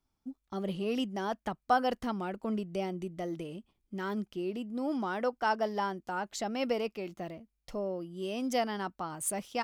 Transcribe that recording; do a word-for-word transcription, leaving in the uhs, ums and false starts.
ಅವ್ರ್ ಹೇಳಿದ್ನ ತಪ್ಪಾಗರ್ಥ ಮಾಡ್ಕೊಂಡಿದ್ದೆ ಅಂದಿದ್ದಲ್ದೇ ನಾನ್ ಕೇಳಿದ್ನೂ ಮಾಡೋಕ್ಕಾಗಲ್ಲ ಅಂತ ಕ್ಷಮೆ ಬೇರೆ ಕೇಳ್ತಾರೆ, ಥೋ ಏನ್ ಜನನಪ್ಪ, ಅಸಹ್ಯ.